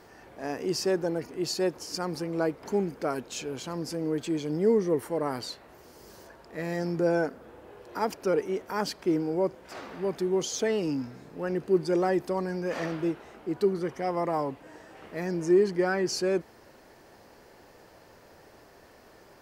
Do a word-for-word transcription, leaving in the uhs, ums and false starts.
Uh, he said, an, he said something like Countach, uh, something which is unusual for us. And uh, after he asked him what, what he was saying when he put the light on and, the, and the, he took the cover out. And this guy said,